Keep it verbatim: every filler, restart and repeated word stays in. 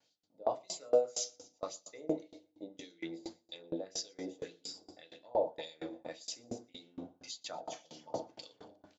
The officers sustained injuries and lacerations, and all of them have since been discharged from hospital.